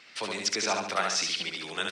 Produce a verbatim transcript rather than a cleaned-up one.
von insgesamt dreißig Millionen